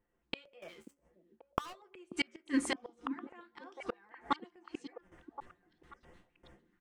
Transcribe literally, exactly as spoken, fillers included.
It is. All of these digits and symbols are found elsewhere on a computer.